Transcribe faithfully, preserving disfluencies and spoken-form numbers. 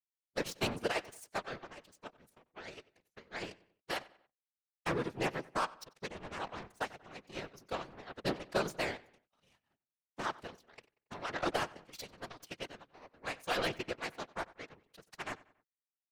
There's things that I discovered when I just let myself write, write, that I would have never thought to put in an outline because I had no idea it was going there. But then it goes there, and oh yeah, that feels right. I wonder, oh, that's interesting, and then I'll take it and I'll write. So I like to give myself rough freedom to just kind of